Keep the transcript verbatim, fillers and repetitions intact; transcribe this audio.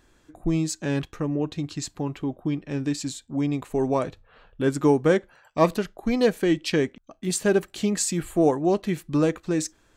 queens and promoting his pawn to a queen, and this is winning for white. Let's go back. After queen f eight check, instead of king c four, what if black plays